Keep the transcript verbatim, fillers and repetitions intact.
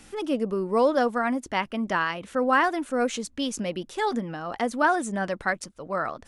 The Gigaboo rolled over on its back and died, for wild and ferocious beasts may be killed in Mo as well as in other parts of the world.